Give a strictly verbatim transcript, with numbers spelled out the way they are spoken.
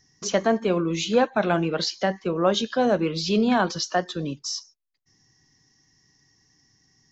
Llicenciat en teologia per la Universitat Teològica de Virgínia als Estats Units.